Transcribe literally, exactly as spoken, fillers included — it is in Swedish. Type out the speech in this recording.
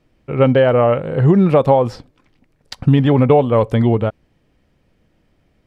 renderar hundratals miljoner dollar åt den goda